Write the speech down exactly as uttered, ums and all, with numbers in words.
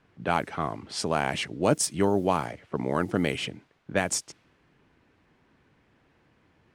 dot com slash what's your why for more information. That's